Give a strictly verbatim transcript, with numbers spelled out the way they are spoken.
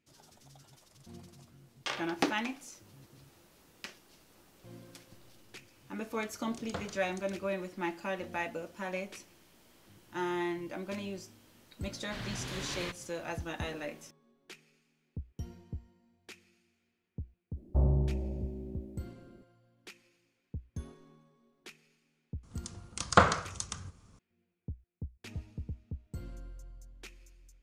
Gonna fan it, and before it's completely dry, I'm gonna go in with my Carli Bybel palette, and I'm gonna use a mixture of these two shades to, as my highlight.